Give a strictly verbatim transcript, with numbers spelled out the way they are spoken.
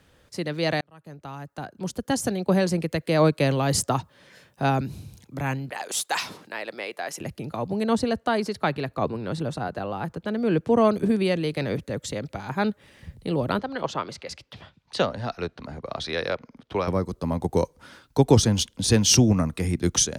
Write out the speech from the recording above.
sinne viereen rakentaa. Että musta tässä niin kuin Helsinki tekee oikeanlaista ähm, brändäystä näille meitäisillekin kaupunginosille, tai siis kaikille kaupunginosille, jos ajatellaan, että tänne Myllypuroon hyvien liikenneyhteyksien päähän, niin luodaan tämmöinen osaamiskeskittymä. Se on ihan älyttömän hyvä asia ja tulee vaikuttamaan koko, koko sen, sen suunnan kehitykseen.